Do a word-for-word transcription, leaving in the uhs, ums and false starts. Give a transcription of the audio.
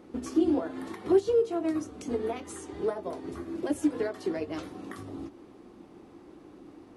teamwork, pushing each other to the next level. Let's see what they're up to right now.